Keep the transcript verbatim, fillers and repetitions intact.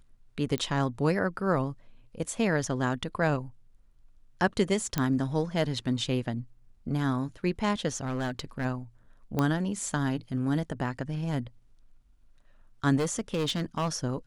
Be the child boy or girl, its hair is allowed to grow. Up to this time, the whole head has been shaven. Now, three patches are allowed to grow, one on each side and one at the back of the head. On this occasion also,